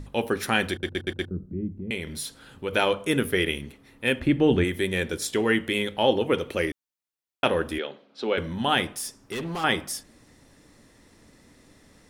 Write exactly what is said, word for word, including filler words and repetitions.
over trying to big games without innovating, and people leaving and the story being all over the place. That ordeal. So it might, it might